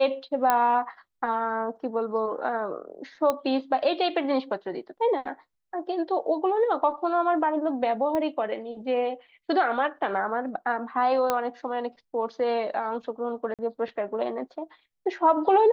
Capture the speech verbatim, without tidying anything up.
Plate বা আহ কি বলবো শোপিস বা এই টাইপের জিনিসপত্র দিত, তাই না? আহ, কিন্তু ওগুলো না কখনো আমার বাড়ির লোক ব্যবহারই করেনি। যে শুধু আমারটা না, আমার আহ, ভাইও অনেক সময় অনেক স্পোর্টসে অংশগ্রহণ করে যে পুরস্কারগুলো এনেছে, তো সবগুলোই